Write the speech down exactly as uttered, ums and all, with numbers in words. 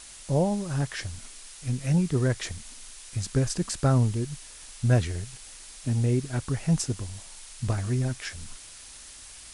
All action in any direction is best expounded, measured, and made apprehensible by reaction.